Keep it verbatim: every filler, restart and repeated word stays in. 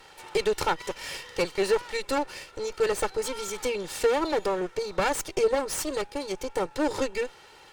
et de tract. Quelques heures plus tôt, Nicolas Sarkozy visitait une ferme dans le Pays Basque et là aussi l'accueil était un peu rugueux.